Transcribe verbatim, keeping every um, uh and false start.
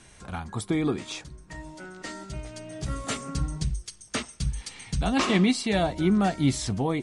Ranko Stojilović. Današnja emisija ima i svoj